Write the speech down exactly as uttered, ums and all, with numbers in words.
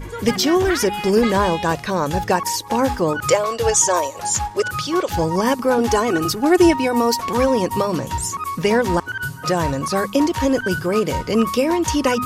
The jewelers at Blue Nile dot com have got sparkle down to a science with beautiful lab-grown diamonds worthy of your most brilliant moments. Their lab diamonds are independently graded and guaranteed identical.